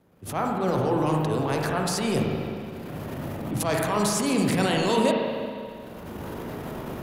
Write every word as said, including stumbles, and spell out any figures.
If I'm going to hold on to him, I can't see him. If I can't see him, can I know him?